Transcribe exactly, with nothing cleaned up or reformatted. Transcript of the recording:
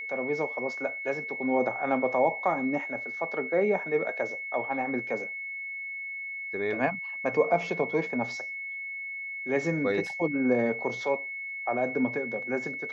الترابيزة وخلاص، لا لازم تكون واضح. انا بتوقع ان احنا في الفترة الجاية هنبقى كذا او هنعمل كذا. تمام. تمام. ما توقفش تطوير في نفسك، لازم كويس. تدخل آه، كورسات على قد ما تقدر، لازم تدخل